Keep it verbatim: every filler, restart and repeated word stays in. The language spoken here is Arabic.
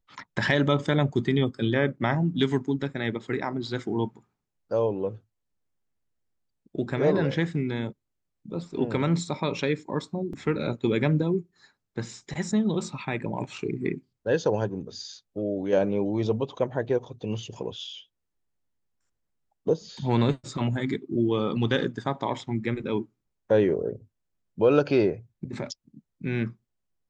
تخيل بقى فعلا كوتينيو كان لعب معاهم، ليفربول ده كان هيبقى فريق عامل ازاي في اوروبا. اه والله. وكمان انا يلا. شايف ان، بس امم. وكمان الصراحه شايف ارسنال فرقه هتبقى جامده قوي، بس تحس ان هي ناقصها حاجه، ما اعرفش ايه هي. لسه مهاجم بس، ويعني ويظبطوا كام حاجه كده في خط النص وخلاص. بس. هو ناقصها مهاجم، ومدافع الدفاع بتاع ارسنال جامد قوي. ايوه ايوه. بقول لك ايه، دفاع. امم